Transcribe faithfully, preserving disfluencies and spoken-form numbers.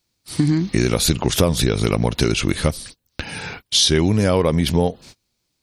uh-huh. y de las circunstancias de la muerte de su hija, se une ahora mismo